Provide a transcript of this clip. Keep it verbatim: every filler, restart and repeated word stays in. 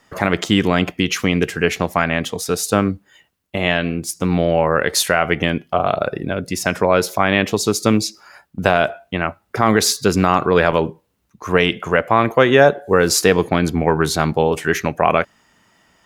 kind of a key link between the traditional financial system and the more extravagant, uh, you know, decentralized financial systems that, you know, Congress does not really have a great grip on quite yet, whereas stablecoins more resemble traditional products.